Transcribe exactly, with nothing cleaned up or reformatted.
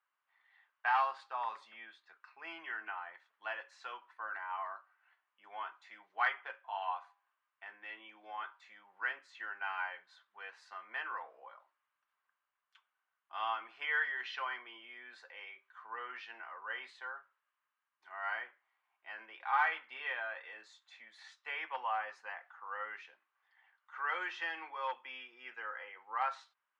Ballistol is used to clean your knife, let it soak for an hour. You want to wipe it off, and then you want to rinse your knives with some mineral oil. Um, here you're showing me use a corrosion eraser, alright? And the idea is to stabilize that corrosion. Corrosion will be either a rust